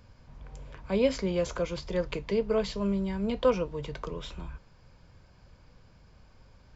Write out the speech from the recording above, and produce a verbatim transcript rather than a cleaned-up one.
а если я скажу стрелки ты бросил меня мне тоже будет грустно